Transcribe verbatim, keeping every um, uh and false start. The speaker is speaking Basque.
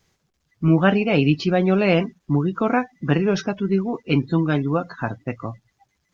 Mugarrira iritsi baino lehen, mugikorrak berriro eskatu digu entzungailuak jartzeko.